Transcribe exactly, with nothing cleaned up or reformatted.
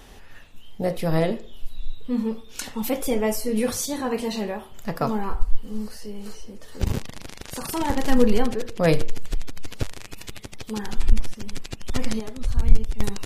naturel. Mmh. En fait, elle va se durcir avec la chaleur. D'accord. Voilà, donc c'est, c'est très bien. Ça ressemble à la pâte à modeler un peu. Oui. Voilà, donc c'est agréable, on travaille avec euh,